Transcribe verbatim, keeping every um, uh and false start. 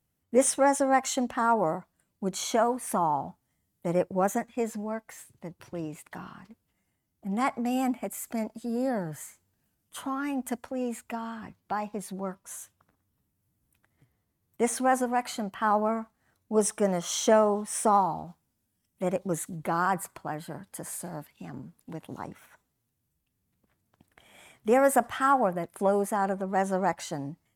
This resurrection power would show Saul that it wasn't his works that pleased God. And that man had spent years trying to please God by his works. This resurrection power was going to show Saul that it was God's pleasure to serve him with life. There is a power that flows out of the resurrection